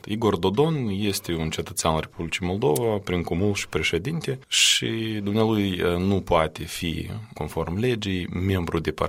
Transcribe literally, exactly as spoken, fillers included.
Igor Dodon este un cetățean al Republicii Moldova, prin cumul și președinte, și dumnealui nu poate fi, conform legii, membru de partid.